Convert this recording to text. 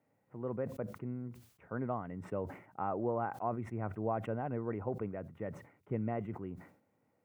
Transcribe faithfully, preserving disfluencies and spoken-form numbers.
a little bit, but can turn it on. And so uh, we'll obviously have to watch on that, and everybody hoping that the Jets can magically